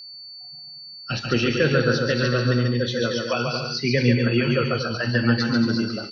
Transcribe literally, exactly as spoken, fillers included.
Els projectes les despeses d'administració dels quals siguen inferiors al percentatge màxim admissible.